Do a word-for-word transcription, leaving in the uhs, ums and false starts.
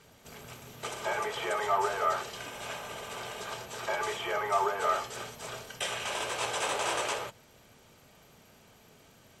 Enemies jamming our radar. Enemies jamming our radar.